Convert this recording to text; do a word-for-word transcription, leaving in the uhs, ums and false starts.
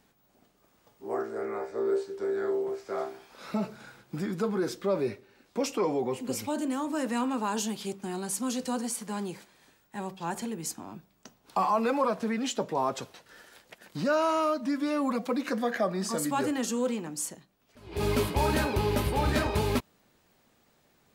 Možda nas odvesti do njegovog stana. V dobre sprave. Pošto je ovo, gospođo? Gospodine, ovo je veoma važno i hitno. Jel nas možete odvesti do njih? Evo, platili bismo vam. A ne morate vi ništa plaćati. Ja, dvije eura, pa nikad vakav nisam vidio. Gospodine, žuri nam se.